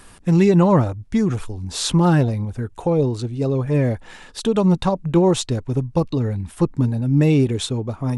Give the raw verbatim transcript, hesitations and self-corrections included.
and Leonora, beautiful and smiling with her coils of yellow hair, stood on the top doorstep with a butler and footman and a maid or so behind